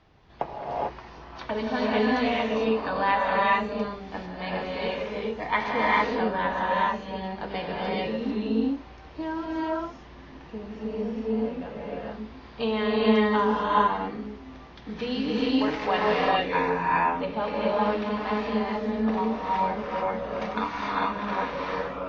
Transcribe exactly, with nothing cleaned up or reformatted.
Eventually, Alaskan, omega six, or actually, actually, Alaskan, omega three pills. And um, these work wonders. Uh, they help with